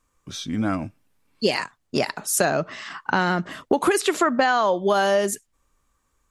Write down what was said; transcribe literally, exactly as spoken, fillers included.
you know. Yeah, yeah. So, um, well, Christopher Bell was